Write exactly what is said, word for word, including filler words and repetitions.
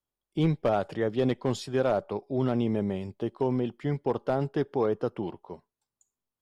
In patria viene considerato unanimemente come il più importante poeta turco.